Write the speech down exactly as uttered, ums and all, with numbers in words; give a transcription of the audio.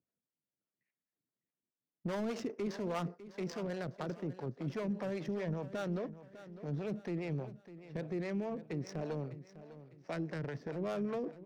No, ese- eso va, eso va en la parte de cotillón para que yo voy anotando. Nosotros tenemos, ya tenemos el salón, falta reservarlo